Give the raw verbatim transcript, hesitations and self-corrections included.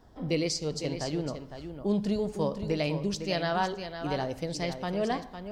del ese ochenta y uno, un triunfo de la industria naval y de la defensa española